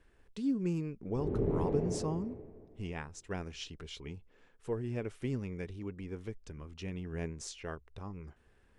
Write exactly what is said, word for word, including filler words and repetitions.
"Do you mean Welcome Robin's song?" he asked rather sheepishly, for he had a feeling that he would be the victim of Jenny Wren's sharp tongue.